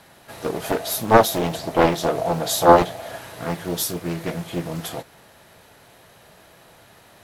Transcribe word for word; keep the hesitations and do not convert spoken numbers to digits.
that will fit nicely into the blazer on this side, and you can also be getting cube on top.